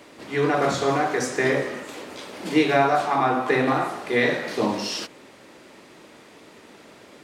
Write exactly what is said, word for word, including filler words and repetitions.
i una persona que esté lligada amb el tema que, doncs,